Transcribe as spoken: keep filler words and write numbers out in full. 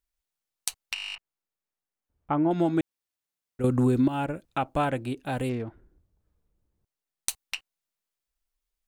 Ang'o momiyo dwe mar apar gi ariyo